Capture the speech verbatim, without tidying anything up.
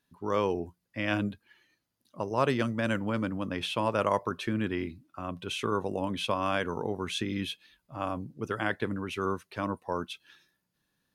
grow. And a lot of young men and women, when they saw that opportunity um, to serve alongside or overseas um, with their active and reserve counterparts,